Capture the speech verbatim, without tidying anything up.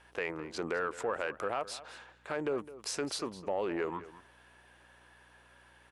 things in their forehead, perhaps kind of sense of volume.